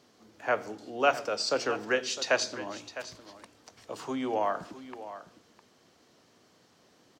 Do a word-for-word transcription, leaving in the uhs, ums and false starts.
have left us such a rich testimony of who you are.